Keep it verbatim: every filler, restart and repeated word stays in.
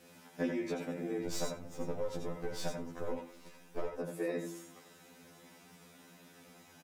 And you definitely need a seventh, otherwise it won't be a seventh chord. But the fifth